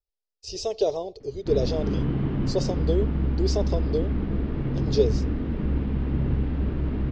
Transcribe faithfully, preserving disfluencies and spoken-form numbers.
six cent quarante rue de la Gendrie, soixante-deux, deux cent trente-deux, Imgez.